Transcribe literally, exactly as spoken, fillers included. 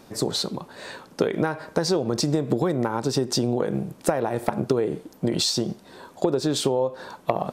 做什么。对，那但是我们今天不会拿这些经文再来反对女性，或者是说，呃，